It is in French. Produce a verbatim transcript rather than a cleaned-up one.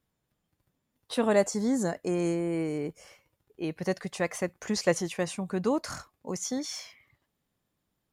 Tu relativises et et peut-être que tu acceptes plus la situation que d'autres, aussi?